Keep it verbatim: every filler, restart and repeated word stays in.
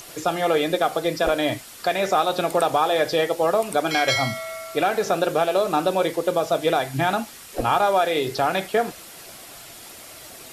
ఈ సమయంలో ఎందుకు అప్పగించారనే కనీస ఆలోచన కూడా బాలయ్య చేయకపోవడం గమనార్హం. ఇలాంటి సందర్భాలలో నందమూరి కుటుంబ సభ్యుల అజ్ఞానం, నారావారి చాణక్యం